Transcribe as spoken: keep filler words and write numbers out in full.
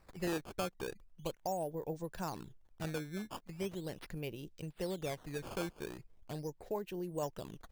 they expected, but all were overcome, and they reached the Vigilance Committee in Philadelphia safely and were cordially welcomed.